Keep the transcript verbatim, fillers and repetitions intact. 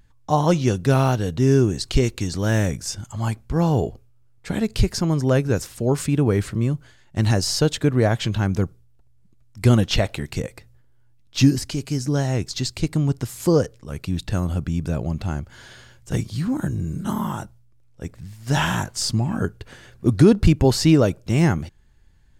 all you gotta do is kick his legs. I'm like, bro, try to kick someone's leg that's four feet away from you and has such good reaction time, they're gonna check your kick. Just kick his legs. Just kick him with the foot, like he was telling Habib that one time. It's like, you are not like that smart. Good people see like, damn,